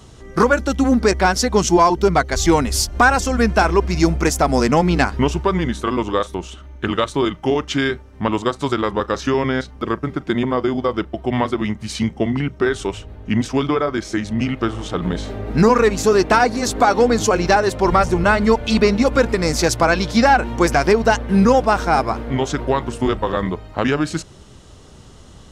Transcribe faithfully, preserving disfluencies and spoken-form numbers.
Roberto tuvo un percance con su auto en vacaciones. Para solventarlo pidió un préstamo de nómina. No supe administrar los gastos. El gasto del coche, más los gastos de las vacaciones. De repente tenía una deuda de poco más de veinticinco mil pesos y mi sueldo era de seis mil pesos al mes. No revisó detalles, pagó mensualidades por más de un año y vendió pertenencias para liquidar, pues la deuda no bajaba. No sé cuánto estuve pagando. Había veces